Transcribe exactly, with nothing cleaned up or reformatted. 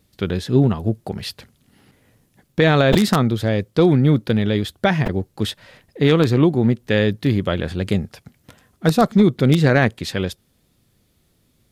õuna kukkumist. Peale lisanduse, et õun Newtonile just pähe kukkus, ei ole see lugu mitte tühipaljas legend. Isaac Newton ise rääkis sellest